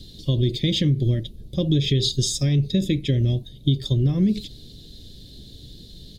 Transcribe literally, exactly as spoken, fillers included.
Publication Board publishes the scientific journal Economic